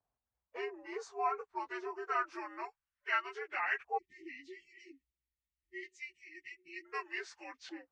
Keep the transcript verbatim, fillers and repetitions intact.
এই miss world প্রতিযোগিতার জন্য কেন যে ডায়েট করতে নেই যে হিলিন, এই যে এদিন দিন না মিস করছে।